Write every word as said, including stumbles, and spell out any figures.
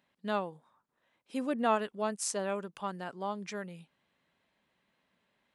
No, he would not at once set out upon that long journey.